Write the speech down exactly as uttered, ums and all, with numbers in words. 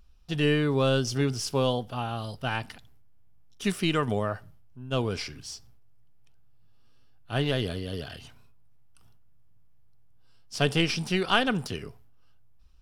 to do was move the soil pile back two feet or more. No issues. Ay, ay, ay, ay, ay. Citation two, item two.